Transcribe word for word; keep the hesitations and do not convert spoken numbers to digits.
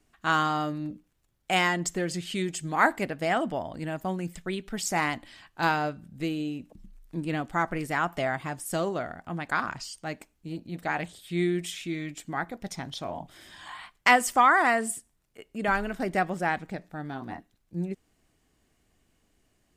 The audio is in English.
Um, and there's a huge market available. You know, if only three percent of the, you know, properties out there have solar, oh my gosh, like you, you've got a huge, huge market potential. As far as, you know, I'm going to play devil's advocate for a moment.